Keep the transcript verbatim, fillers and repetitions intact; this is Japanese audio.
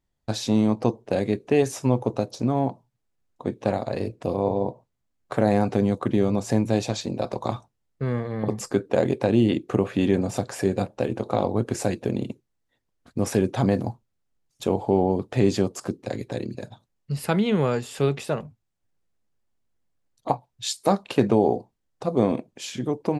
写真を撮ってあげて、その子たちの、こう言ったら、えっと、クライアントに送る用の宣材写真だとかうんうん。を作ってあげたり、プロフィールの作成だったりとか、ウェブサイトに載せるための情報、ページを作ってあげたりみたいな。サミンは所属したの？あ、したけど、多分仕事